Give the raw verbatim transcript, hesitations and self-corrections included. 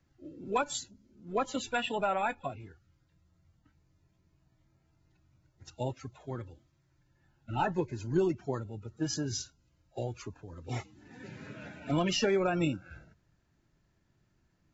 what's what's so special about iPod here? It's ultra portable. An iBook is really portable, but this is ultra portable. And let me show you what I mean.